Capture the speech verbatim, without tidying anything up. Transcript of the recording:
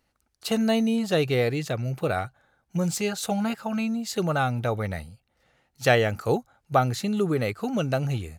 चेन्नाईनि जायगायारि जामुंफोरा मोनसे संनाय-खावनायनि सोमोनां दावबायनाय, जाय आंखौ बांसिन लुबैनायखौ मोनदांहोयो।